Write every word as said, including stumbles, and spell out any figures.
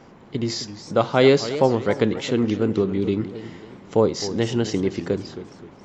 It is the highest form of recognition given to a building for its national significance.